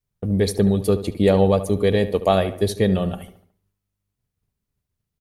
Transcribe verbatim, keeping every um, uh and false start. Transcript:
Beste multzo txikiago batzuk ere topa daitezke nonahi.